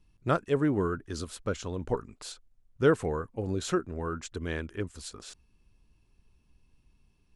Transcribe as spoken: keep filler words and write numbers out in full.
Not every word is of special importance. Therefore, only certain words demand emphasis.